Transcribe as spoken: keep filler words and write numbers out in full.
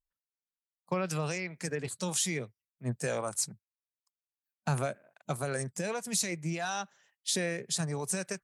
כל הדברים כדי לכתוב שיר, אני מתאר לעצמי. אבל, אבל אני מתאר לעצמי שהידיעה ש, שאני רוצה לתת